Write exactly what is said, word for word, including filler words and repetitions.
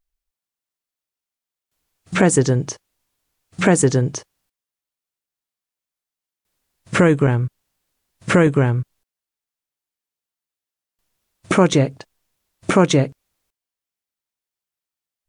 President, president. Program, program. Project, project.